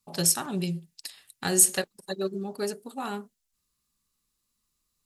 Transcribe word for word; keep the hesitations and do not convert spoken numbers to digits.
sabe? Às vezes você até consegue alguma coisa por lá.